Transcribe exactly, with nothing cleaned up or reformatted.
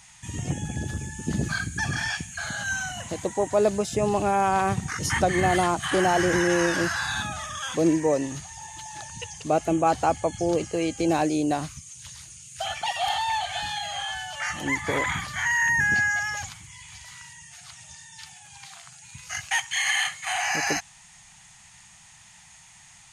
Ito po pala boss yung mga stag na, na tinali ni Bonbon. Batang bata pa po ito, itinali na. Ayan po. Ito